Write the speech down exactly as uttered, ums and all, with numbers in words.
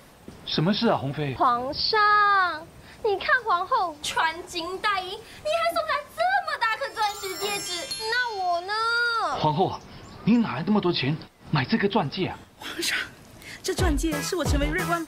什么事啊，鸿妃？皇上，你看皇后穿金戴银，你还送她这么大颗钻石戒指，那我呢？皇后啊，你哪来那么多钱买这个钻戒啊？皇上，这钻戒是我成为瑞官